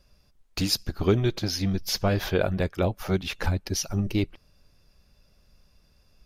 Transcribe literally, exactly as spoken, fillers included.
Dies begründete sie mit Zweifel an der Glaubwürdigkeit des angeb